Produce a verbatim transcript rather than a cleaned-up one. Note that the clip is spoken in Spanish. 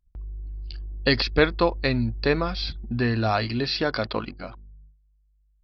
Experto en temas de la Iglesia católica.